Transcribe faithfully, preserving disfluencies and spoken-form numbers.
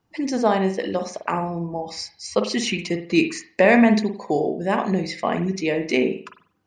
Designers at Los Alamos substituted the experimental core without notifying the D O D.